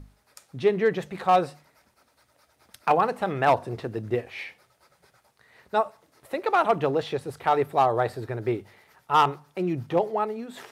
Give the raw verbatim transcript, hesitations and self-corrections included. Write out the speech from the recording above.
ginger just because I want it to melt into the dish. Now, think about how delicious this cauliflower rice is going to be. Um, and you don't want to use